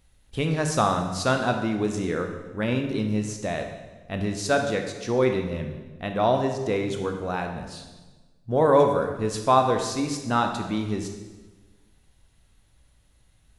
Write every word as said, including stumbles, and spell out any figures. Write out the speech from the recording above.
King Hassan, son of the Wazir, reigned in his stead, and his subjects joyed in him, and all his days were gladness. Moreover, his father ceased not to be his